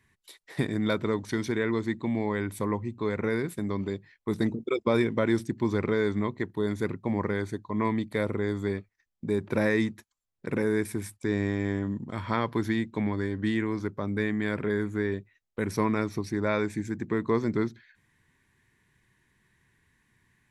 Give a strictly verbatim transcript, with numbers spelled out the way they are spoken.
En la traducción sería algo así como el zoológico de redes, en donde pues te encuentras vari- varios tipos de redes, ¿no? Que pueden ser como redes económicas, redes de, de trade, redes, este, ajá, pues sí, como de virus, de pandemia, redes de personas, sociedades y ese tipo de cosas. Entonces,